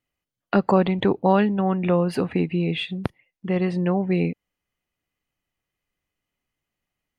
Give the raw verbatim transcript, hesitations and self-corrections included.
According to all known laws of aviation, there is no way